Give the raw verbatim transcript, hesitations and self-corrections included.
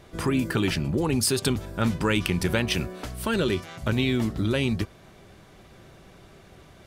pre-collision warning system and brake intervention. Finally, a new lane